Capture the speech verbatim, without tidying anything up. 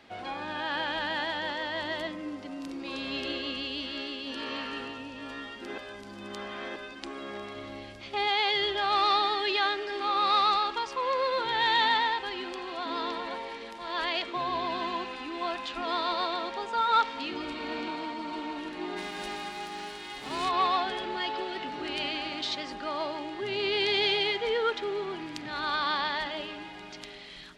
and me. Hello, young lovers, whoever you are, I hope your troubles are few. All my good wishes go with you tonight.